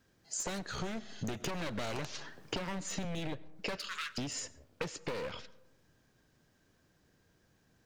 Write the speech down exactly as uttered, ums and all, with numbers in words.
cinq rue des Canabals, quarante-six mille quatre-vingt-dix Espère